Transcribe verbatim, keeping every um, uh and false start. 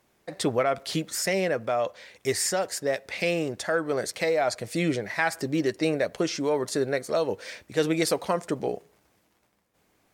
To what I keep saying about, it sucks that pain, turbulence, chaos, confusion has to be the thing that pushes you over to the next level because we get so comfortable.